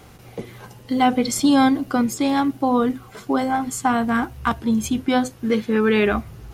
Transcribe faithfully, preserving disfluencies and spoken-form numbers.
La versión con Sean Paul fue lanzada a principios de febrero.